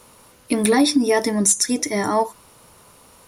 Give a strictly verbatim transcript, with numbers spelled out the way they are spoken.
Im gleichen Jahr demonstrierte er auch